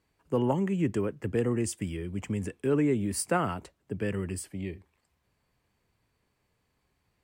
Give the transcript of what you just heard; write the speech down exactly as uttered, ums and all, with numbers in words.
The longer you do it, the better it is for you, which means the earlier you start, the better it is for you.